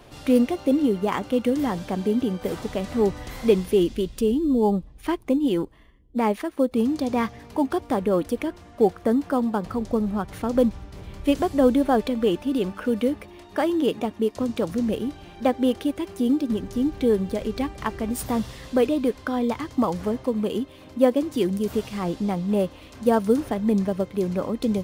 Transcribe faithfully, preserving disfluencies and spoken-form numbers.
Truyền các tín hiệu giả gây rối loạn cảm biến điện tử của kẻ thù, định vị vị trí nguồn phát tín hiệu. Đài phát vô tuyến radar cung cấp tọa độ cho các cuộc tấn công bằng không quân hoặc pháo binh. Việc bắt đầu đưa vào trang bị thí điểm Crew có ý nghĩa đặc biệt quan trọng với Mỹ, đặc biệt khi tác chiến trên những chiến trường do Iraq, Afghanistan, bởi đây được coi là ác mộng với quân Mỹ do gánh chịu nhiều thiệt hại nặng nề do vướng phải mìn và vật liệu nổ trên đường